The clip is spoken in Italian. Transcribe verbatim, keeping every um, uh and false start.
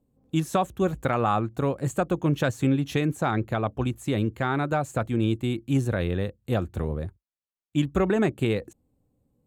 Il software, tra l'altro, è stato concesso in licenza anche alla polizia in Canada, Stati Uniti, Israele e altrove. Il problema è che,